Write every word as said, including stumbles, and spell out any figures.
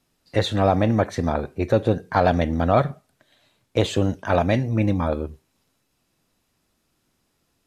és un element maximal i tot element menor és un element minimal.